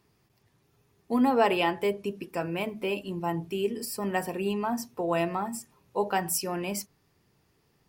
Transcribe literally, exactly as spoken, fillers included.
Una variante típicamente infantil son las rimas, poemas o canciones.